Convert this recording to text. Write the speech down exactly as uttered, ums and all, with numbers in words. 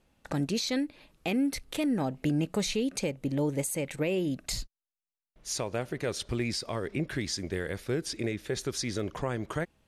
condition and cannot be negotiated below the set rate. South Africa's police are increasing their efforts in a festive season crime crack